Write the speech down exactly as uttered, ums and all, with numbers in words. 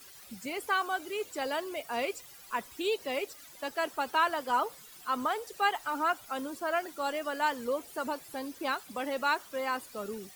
जे सामग्री चलन में अछि आ ठीक अछि तकर पता लगाउ आ मंच पर अहाँक अनुसरण करय वला लोक सभक संख्या बढ़ेबाक प्रयास करू।